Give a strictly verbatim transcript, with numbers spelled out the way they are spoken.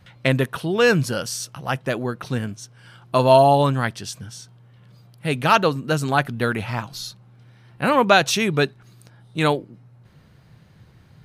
and to cleanse us, I like that word cleanse, of all unrighteousness. Hey, God doesn't, doesn't like a dirty house. And I don't know about you, but, you know,